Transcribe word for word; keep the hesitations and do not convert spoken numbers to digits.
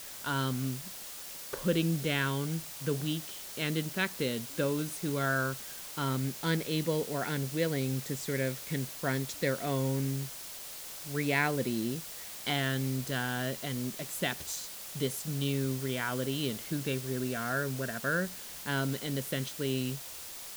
um, putting down the weak and infected, those who are um, unable or unwilling to sort of confront their own reality and uh, and accept this new reality and who they really are and whatever, um, and essentially